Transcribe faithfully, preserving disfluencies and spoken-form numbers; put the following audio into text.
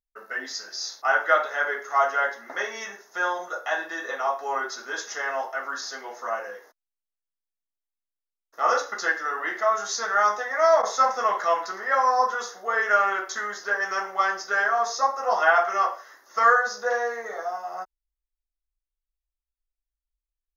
basis. I've got to have a project made, filmed, edited, and uploaded to this channel every single Friday. Now this particular week, I was just sitting around thinking, oh, something will come to me. Oh, I'll just wait on a Tuesday and then Wednesday. Oh, something will happen. Oh, Thursday, uh...